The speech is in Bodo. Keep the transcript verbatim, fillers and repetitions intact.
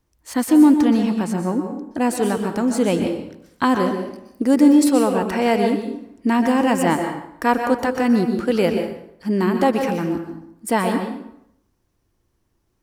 सासे मन्थ्रिनि हेफाजाबाव राजउलाफादाव जिरायो आरो गोदोनि सल'बाथायारि नागा राजा कारक'टाकानि फोलेर होनना दाबि खालामो, जाय